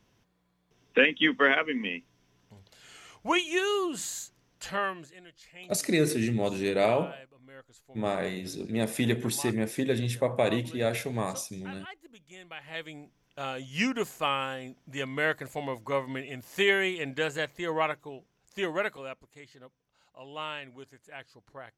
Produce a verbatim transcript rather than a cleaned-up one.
Thank you for having me. We use terms interchangeably. As crianças, de modo geral, mas minha filha, por ser minha filha, a gente paparica e acha o máximo, né? I'd like to begin by having uh, you define the American form of government in theory, and does that theoretical theoretical application align with its actual practice?